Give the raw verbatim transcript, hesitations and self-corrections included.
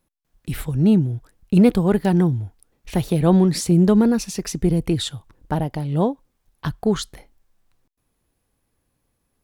Η φωνή μου είναι το όργανό μου. Θα χαιρόμουν σύντομα να σας εξυπηρετήσω. Παρακαλώ, ακούστε.